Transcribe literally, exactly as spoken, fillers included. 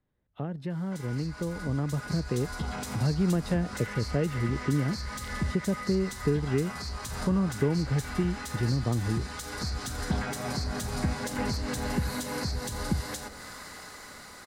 ᱟᱨ ᱡᱟᱦᱟᱸ ᱨᱟᱱᱤᱝ ᱛᱚ ᱚᱱᱟ ᱵᱟᱠᱷᱨᱟᱛᱮ ᱵᱷᱟᱹᱜᱤ ᱢᱟᱪᱷᱟ ᱮᱠᱥᱟᱨᱥᱟᱭᱤᱡ ᱦᱩᱭᱩᱜ ᱛᱤᱧᱟ, ᱪᱮᱠᱟᱛᱮ ᱫᱟᱹᱲ ᱨᱮ ᱠᱳᱱᱳ ᱫᱚᱢ ᱜᱷᱟᱴᱛᱤ ᱡᱮᱱᱚ ᱵᱟᱝ ᱦᱩᱭᱩᱜ᱾